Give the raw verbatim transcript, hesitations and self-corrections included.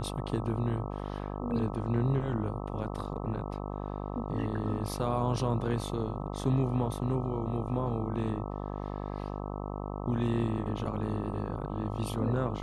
celui qui est devenu, oui. est devenu nul, pour être honnête. Et ça a engendré ce, ce mouvement, ce nouveau mouvement où les, où les, genre les, les visionneurs,